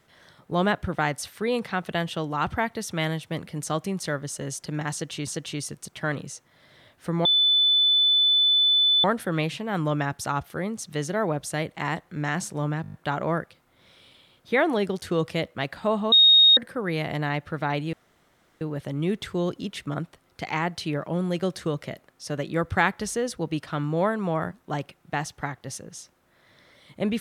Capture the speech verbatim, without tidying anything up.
LOMAP provides free and confidential law practice management consulting services to Massachusetts attorneys. For more more information on LOMAP's offerings, visit our website at mass lomap dot org. Here on Legal Toolkit, my co-host Correa and I provide you with a new tool each month to add to your own legal toolkit so that your practices will become more and more like best practices. And before